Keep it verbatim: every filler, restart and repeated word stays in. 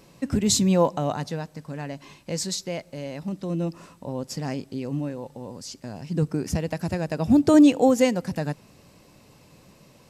苦しみを味わってこられ、そして本当の辛い思いをひどくされた方々が本当に大勢の方々